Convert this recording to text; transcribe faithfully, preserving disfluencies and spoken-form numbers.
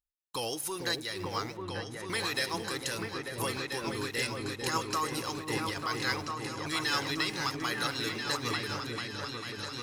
Cổ vương ra dài ngoằng, mấy người đàn ông cởi trần, vận quần đùi đen, cao to như ông cụ già bán rắn. Người nào người nấy mặt mày đỏ lửng đang ngồi